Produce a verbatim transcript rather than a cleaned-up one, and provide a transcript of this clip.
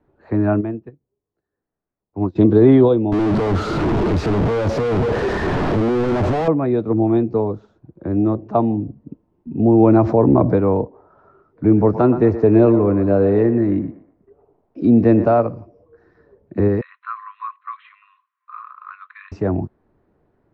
generalmente. Como siempre digo, hay momentos que se lo puede hacer de muy buena forma y otros momentos no tan muy buena forma, pero lo importante es tenerlo en el A D N y intentar eh, estar lo más próximo a lo que deseamos.